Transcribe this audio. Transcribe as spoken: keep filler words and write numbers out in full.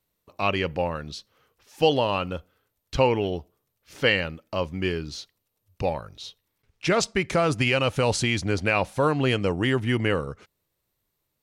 Adia Barnes, full-on, total fan of Miz Barnes. Just because the N F L season is now firmly in the rearview mirror